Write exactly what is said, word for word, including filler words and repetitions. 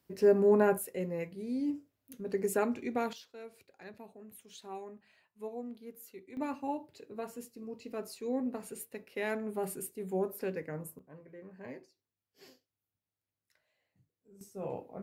mit der Monatsenergie, mit der Gesamtüberschrift, einfach um zu schauen, worum geht es hier überhaupt, was ist die Motivation, was ist der Kern, was ist die Wurzel der ganzen Angelegenheit. So, und